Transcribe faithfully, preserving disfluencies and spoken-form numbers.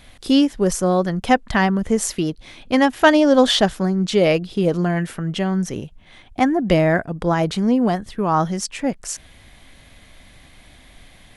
Keith whistled and kept time with his feet in a funny little shuffling jig he had learned from Jonesy, and the bear obligingly went through all his tricks.